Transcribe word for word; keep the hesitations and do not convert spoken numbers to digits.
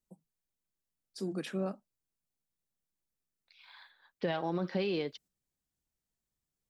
租个车。对，我们可以